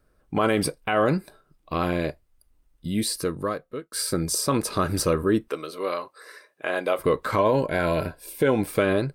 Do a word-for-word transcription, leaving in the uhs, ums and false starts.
My name's Aaron. I used to write books and sometimes I read them as well. And I've got Carl, our film fan.